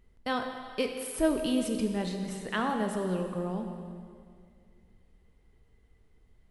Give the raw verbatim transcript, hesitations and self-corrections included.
Now, it's so easy to imagine Missus Allen as a little girl.